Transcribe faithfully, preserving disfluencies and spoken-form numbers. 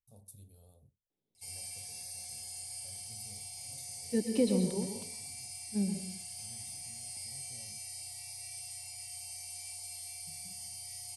터뜨리면 음악가들이 사실 잘 인쇄하시고 몇 개 정도? 응.